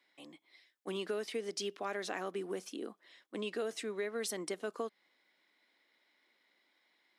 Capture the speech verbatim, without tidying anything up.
When you go through the deep waters, I will be with you. When you go through rivers and difficult